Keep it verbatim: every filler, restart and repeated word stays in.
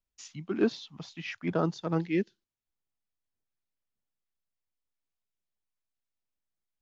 flexibel ist, was die Spieleranzahl angeht?